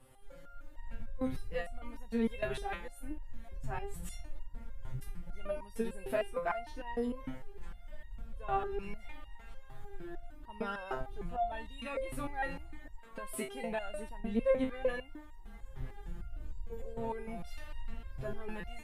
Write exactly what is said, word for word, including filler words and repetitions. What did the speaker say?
Gut, erstmal muss natürlich jeder Bescheid wissen. Das heißt, jemand musste das in Facebook einstellen. Dann haben wir schon ein paar Mal Lieder gesungen, dass die Kinder sich an die Lieder gewöhnen. Und dann haben wir diese